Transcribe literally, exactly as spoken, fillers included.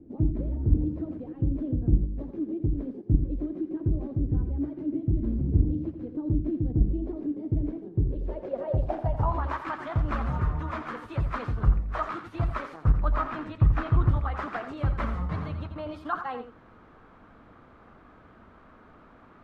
Noch ein